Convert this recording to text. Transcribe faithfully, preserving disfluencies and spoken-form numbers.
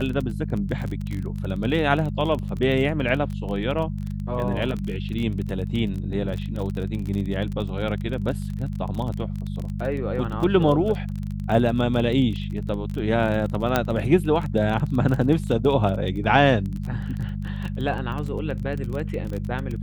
ده بالذات كان بيبيعها بالكيلو، فلما لقي عليها طلب فبيعمل علب صغيره، كان اه العلب ب عشرين ب تلاتين، اللي هي ال عشرين او تلاتين جنيه دي، علبه صغيره كده، بس كانت طعمها تحفه الصراحه. ايوه ايوه كنت انا كل عارفه ما والله. اروح الا ما ملاقيش، يا طب قلت- يا طب انا طب احجز لي واحده يا عم، انا نفسي ادوقها يا جدعان. لا انا عاوز اقول لك بقى دلوقتي انا بقيت بعمل